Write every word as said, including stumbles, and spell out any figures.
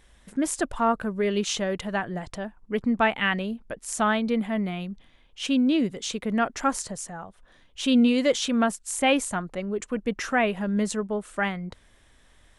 If Mister Parker really showed her that letter, written by Annie but signed in her name, she knew that she could not trust herself. She knew that she must say something which would betray her miserable friend.